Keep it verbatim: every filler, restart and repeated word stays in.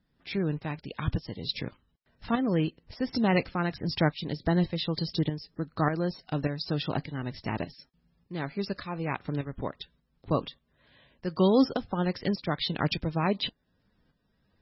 true. In fact, the opposite is true. Finally, systematic phonics instruction is beneficial to students regardless of their social economic status. Now, here's a caveat from the report. Quote, the goals of phonics instruction are to provide